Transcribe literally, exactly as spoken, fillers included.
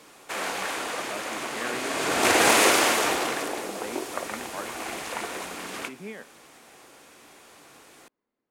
about these areas and they are in part to hear.